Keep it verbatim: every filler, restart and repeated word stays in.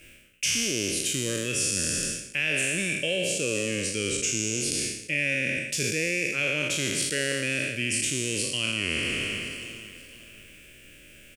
tools to our listeners as we also use those tools. And today I want to experiment these tools on you.